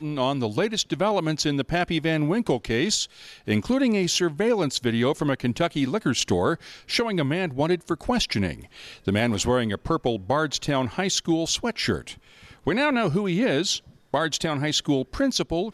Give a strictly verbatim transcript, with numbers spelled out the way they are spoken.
on the latest developments in the Pappy Van Winkle case, including a surveillance video from a Kentucky liquor store showing a man wanted for questioning. The man was wearing a purple Bardstown High School sweatshirt. We now know who he is. Bardstown High School principal